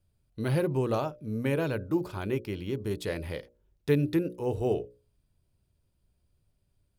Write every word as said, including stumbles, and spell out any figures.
مہر بولا میرا لڈو کھانے کے لیے بے چین ہے، ٹن ٹن اوہو!